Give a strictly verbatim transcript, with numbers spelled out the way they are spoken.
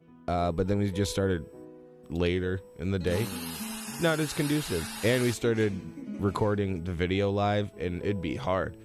uh, but then we just started later in the day. Not as conducive. And we started recording the video live, and it'd be hard.